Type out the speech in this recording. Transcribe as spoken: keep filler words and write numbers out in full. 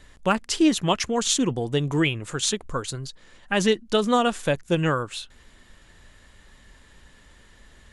Black tea is much more suitable than green for sick persons, as it does not affect the nerves.